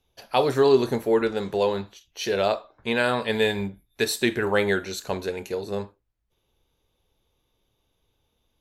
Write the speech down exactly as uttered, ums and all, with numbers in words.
I was really looking forward to them blowing shit up, you know, and then this stupid ringer just comes in and kills them.